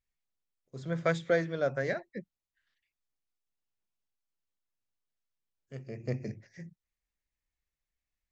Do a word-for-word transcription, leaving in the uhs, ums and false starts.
उसमें first prize मिला था यार।